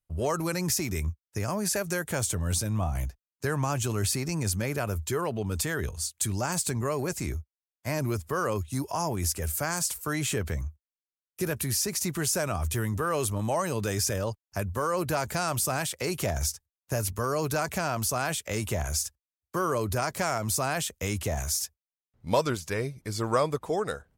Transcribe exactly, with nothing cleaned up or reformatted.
Award-winning seating, they always have their customers in mind. Their modular seating is made out of durable materials to last and grow with you. And with Burrow, you always get fast, free shipping. Get up to sixty percent off during Burrow's Memorial Day sale at burrow.com slash ACAST. That's burrow.com slash ACAST. burrow.com slash ACAST. Mother's Day is around the corner.